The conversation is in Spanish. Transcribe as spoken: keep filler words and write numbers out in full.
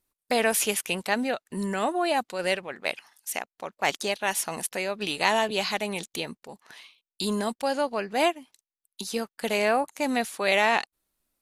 Pero si es que en cambio no voy a poder volver, o sea, por cualquier razón estoy obligada a viajar en el tiempo y no puedo volver, yo creo que me fuera